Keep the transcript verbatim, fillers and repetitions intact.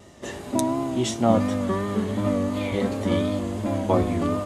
He's not healthy for you.